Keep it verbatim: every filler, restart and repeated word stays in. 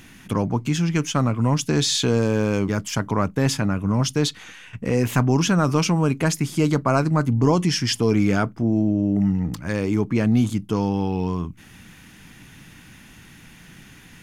τρόπο και ίσως για τους αναγνώστες, για τους ακροατές αναγνώστες θα μπορούσα να δώσω μερικά στοιχεία, για παράδειγμα την πρώτη σου ιστορία που, η οποία ανοίγει το